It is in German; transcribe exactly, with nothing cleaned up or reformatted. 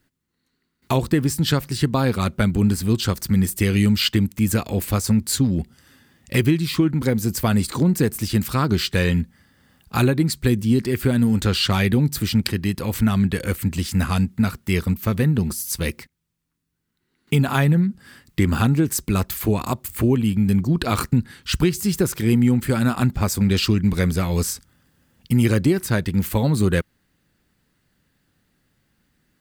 Auch der wissenschaftliche Beirat beim Bundeswirtschaftsministerium stimmt dieser Auffassung zu. Er will die Schuldenbremse zwar nicht grundsätzlich in Frage stellen, allerdings plädiert er für eine Unterscheidung zwischen Kreditaufnahmen der öffentlichen Hand nach deren Verwendungszweck. In einem, dem Handelsblatt vorab vorliegenden Gutachten spricht sich das Gremium für eine Anpassung der Schuldenbremse aus. In ihrer derzeitigen Form, so der